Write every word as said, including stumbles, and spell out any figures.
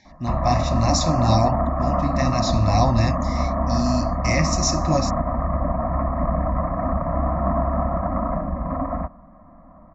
na parte nacional quanto internacional, né? E essa situação